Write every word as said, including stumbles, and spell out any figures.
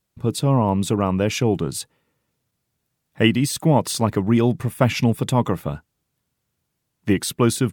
puts her arms around their shoulders. Heidi squats like a real professional photographer. The explosive